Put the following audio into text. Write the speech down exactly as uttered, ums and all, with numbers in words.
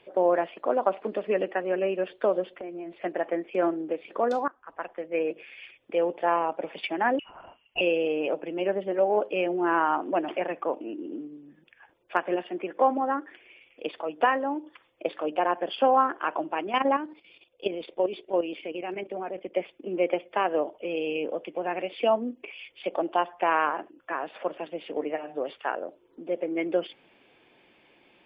por a psicóloga. Os puntos violeta de Oleiros todos teñen sempre atención de psicóloga, aparte de, de outra profesional. Eh, o primeiro, desde logo, é unha, bueno, é reco... facela sentir cómoda, escoitalo, escoitar a persoa, acompañala, e despois, pois, seguidamente, unha vez detectado eh, o tipo de agresión, se contacta cas forzas de seguridade do Estado, dependendo